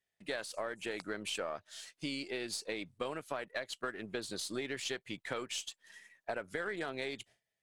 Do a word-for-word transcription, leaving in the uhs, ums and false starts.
guest, R J Grimshaw. He is a bona fide expert in business leadership. He coached at a very young age